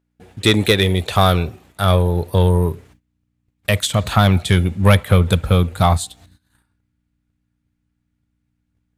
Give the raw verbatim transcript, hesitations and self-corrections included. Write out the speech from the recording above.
didn't get any time or, or extra time to record the podcast.